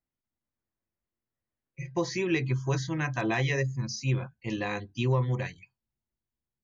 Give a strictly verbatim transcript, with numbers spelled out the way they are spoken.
Es posible que fuese una atalaya defensiva en la antigua muralla.